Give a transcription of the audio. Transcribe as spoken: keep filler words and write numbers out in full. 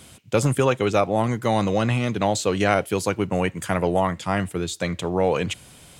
doesn't feel like it was that long ago on the one hand, and also, yeah, it feels like we've been waiting kind of a long time for this thing to roll. And